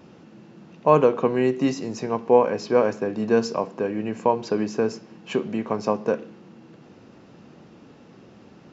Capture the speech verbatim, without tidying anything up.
all the communities in Singapore as well as the leaders of the uniformed services should be consulted